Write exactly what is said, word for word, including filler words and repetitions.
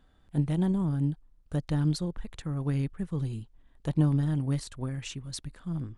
And then anon that damsel picked her away privily, that no man wist where she was become.